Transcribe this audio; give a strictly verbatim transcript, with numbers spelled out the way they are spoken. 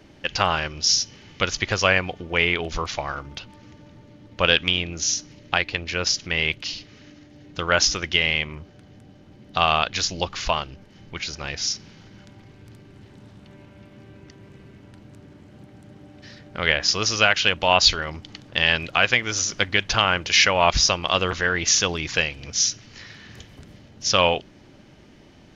at times, but it's because I am way over farmed. But it means I can just make the rest of the game uh, just look fun, which is nice. Okay, so this is actually a boss room, and I think this is a good time to show off some other very silly things. So,